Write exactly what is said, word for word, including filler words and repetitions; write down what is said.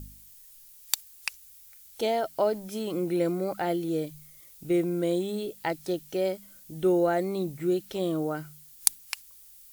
Ke odi nglemu alie be meyi akeke do wani dwe kenwa.